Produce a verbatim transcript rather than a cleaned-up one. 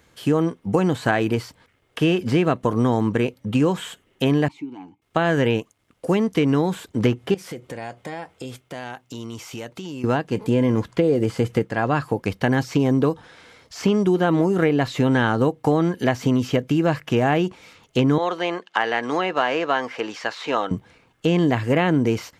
región Buenos Aires, que lleva por nombre Dios en la ciudad. Padre, cuéntenos de qué se trata esta iniciativa que tienen ustedes, este trabajo que están haciendo, sin duda muy relacionado con las iniciativas que hay en orden a la nueva evangelización en las grandes